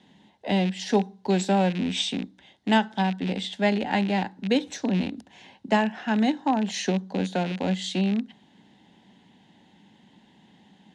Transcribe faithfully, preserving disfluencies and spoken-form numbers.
شکرگزار میشیم، نه قبلش. ولی اگر بتونیم در همه حال شکرگزار باشیم،